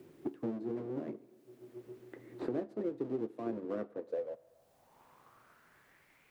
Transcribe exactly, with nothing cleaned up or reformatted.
between zero and ninety. So that's how you have to do the final reference angle.